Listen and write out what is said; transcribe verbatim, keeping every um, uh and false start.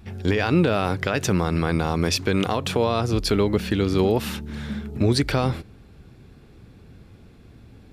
Leander Greitemann, mein Name. Ich bin Autor, Soziologe, Philosoph, Musiker.